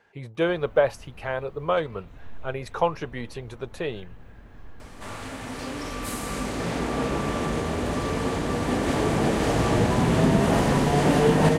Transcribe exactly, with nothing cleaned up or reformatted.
He's doing the best he can at the moment, and he's contributing to the team.